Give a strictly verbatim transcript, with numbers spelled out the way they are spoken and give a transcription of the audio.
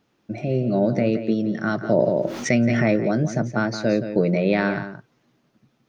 唔係我哋變阿婆，淨係搵十八歲陪你啊